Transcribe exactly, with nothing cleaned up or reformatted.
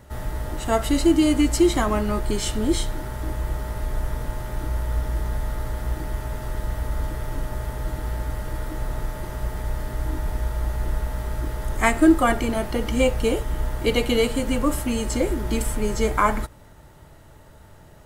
সবশেষে দিয়ে দিচ্ছি সামান্য কিশমিশ। এখন কন্টেনারটা ঢেকে এটাকে রেখে দেব ফ্রিজে, ডিপ ফ্রিজে আট